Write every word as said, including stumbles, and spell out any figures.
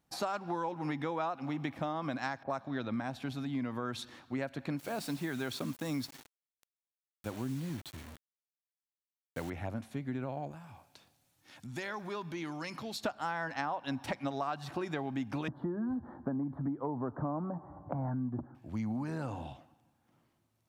outside world, when we go out and we become and act like we are the masters of the universe, we have to confess and hear there's some things that we're new to, that we haven't figured it all out. There will be wrinkles to iron out, and technologically there will be glitches that need to be overcome, and we will.